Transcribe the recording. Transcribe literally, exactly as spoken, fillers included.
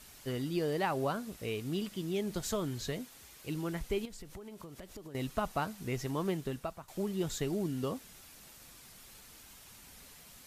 del lío del agua, eh, mil quinientos once, el monasterio se pone en contacto con el Papa de ese momento, el Papa Julio segundo,